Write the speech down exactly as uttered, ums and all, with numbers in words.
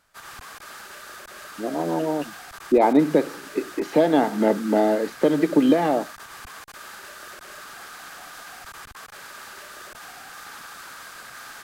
آه. يعني انت س- سنة ما, ما السنة دي كلها.